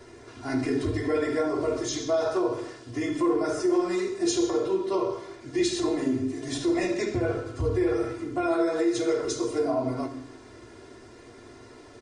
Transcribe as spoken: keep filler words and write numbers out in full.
anche tutti quelli che hanno partecipato, di informazioni e soprattutto di strumenti, di strumenti per poter imparare a leggere questo fenomeno.